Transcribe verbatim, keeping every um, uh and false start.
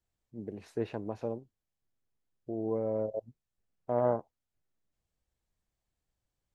بلاي ستيشن مثلا. و اه